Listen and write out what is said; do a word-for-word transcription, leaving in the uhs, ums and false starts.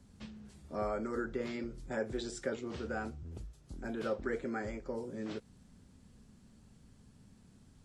Uh, Notre Dame had visits scheduled to them. Ended up breaking my ankle in the